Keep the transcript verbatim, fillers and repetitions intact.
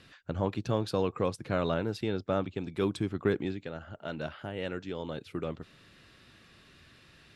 and honky tonks all across the Carolinas. He and his band became the go-to for great music and a, and a high energy all night throwdown.